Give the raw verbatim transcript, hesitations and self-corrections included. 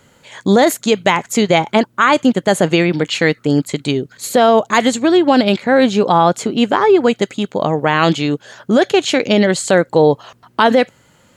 Let's get back to that. And I think that that's a very mature thing to do. So I just really want to encourage you all to evaluate the people around you. Look at your inner circle. Are there